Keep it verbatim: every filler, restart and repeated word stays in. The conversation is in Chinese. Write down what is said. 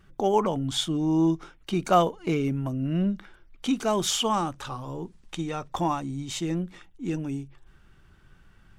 古龙树，去到厦门，去到汕头去遐看医生，因为